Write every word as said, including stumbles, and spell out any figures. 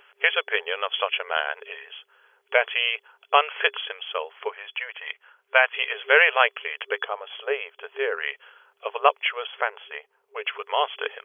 His opinion of such a man is that he unfits himself for his duty, that he is very likely to become a slave to theory, a voluptuous fancy which would master him.